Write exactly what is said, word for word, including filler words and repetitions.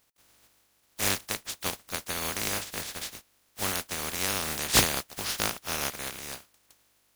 El texto Categorías es así, una teoría donde se acusa a la realidad.